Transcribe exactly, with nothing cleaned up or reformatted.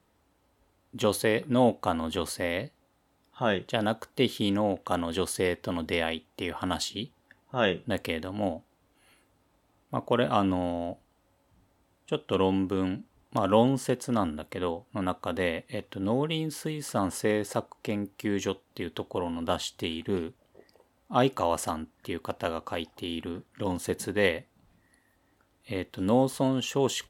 女性、農家の女性はい。じゃなくて非農家の女性との出会いっていう話はい。だけれども、まあこれあのちょっと論文、まあ論説なんだけどの中で、えっと農林水産政策研究所っていうところの出している相川さんっていう方が書いている論説で、えっと農村少子